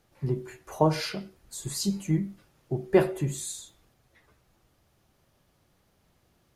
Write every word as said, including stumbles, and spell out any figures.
Les plus proches se situent au Perthus.